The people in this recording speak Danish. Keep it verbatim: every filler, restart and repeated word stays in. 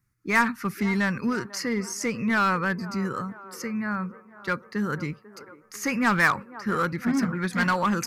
Ja, for fileren ud til senior, hvad er det, de hedder? Seniorjob, det hedder de ikke. Seniorerhverv hedder de for eksempel, hvis man er over halvtreds.